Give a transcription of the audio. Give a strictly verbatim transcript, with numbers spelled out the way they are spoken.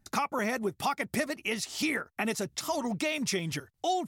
Copperhead with Pocket Pivot is here, and it's a total game changer. Old